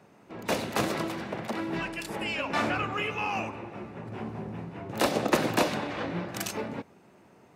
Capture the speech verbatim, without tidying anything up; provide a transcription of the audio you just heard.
Flick and steal! Gotta reload!